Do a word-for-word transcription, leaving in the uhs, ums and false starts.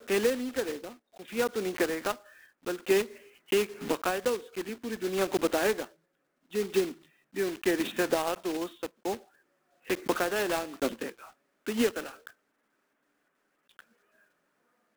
अकेले नहीं करेगा, खुफिया तो नहीं करेगा, बल्कि एक बाकायदा उसके लिए पूरी दुनिया को बताएगा, जिन जिन भी उनके रिश्तेदार दोस्त सबको एक बाकायदा ऐलान कर देगा। तो ये तलाक।